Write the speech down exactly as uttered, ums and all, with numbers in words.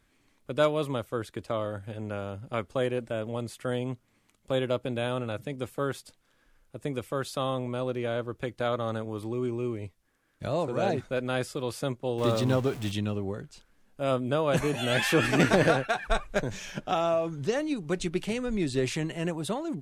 But that was my first guitar, and uh, I played it, that one string, played it up and down, and I think the first I think the first song melody I ever picked out on it was Louie Louie. Oh, so right. That, that nice little simple... Did um, you know the Did you know the words? Um, no, I didn't, actually. um, then you, But you became a musician, and it was only